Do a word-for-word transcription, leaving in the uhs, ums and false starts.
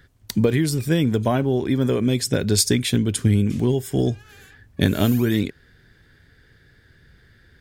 But here's the thing. The Bible, even though it makes that distinction between willful and unwitting